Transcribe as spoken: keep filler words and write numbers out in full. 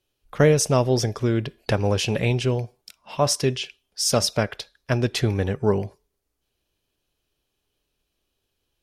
Craus novels include Demolition Angel, Hostage, Suspect, and The Two-Minute Rule.